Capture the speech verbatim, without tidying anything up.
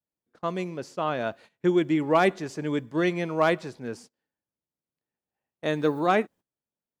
coming Messiah who would be righteous and who would bring in righteousness. And the right